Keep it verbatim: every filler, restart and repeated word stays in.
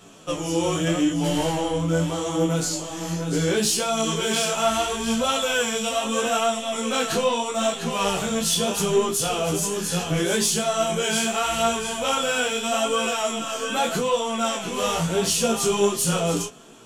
ایمان من است شب اول قبرم نکنک وحشت و ترس شب اول قبرم نکنک وحشت و ترس